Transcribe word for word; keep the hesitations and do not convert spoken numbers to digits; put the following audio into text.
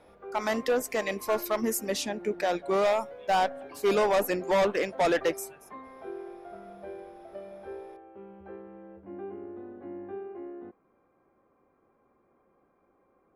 Commenters can infer from his mission to Caligula that Philo was involved in politics.